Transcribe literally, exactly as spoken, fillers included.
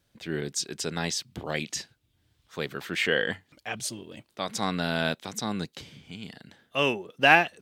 through. It's it's a nice bright flavor for sure. Absolutely. Thoughts on the thoughts on the can? Oh, that